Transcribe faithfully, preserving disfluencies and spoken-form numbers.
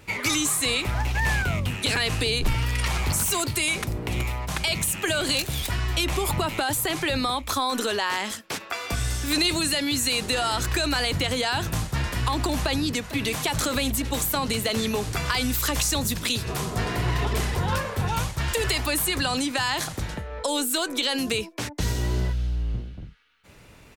Glisser, grimper, sauter, explorer et pourquoi pas simplement prendre l'air. Venez vous amuser dehors comme à l'intérieur, en compagnie de plus de quatre-vingt-dix pour cent des animaux, à une fraction du prix. Tout est possible en hiver, aux Zoo de Granby.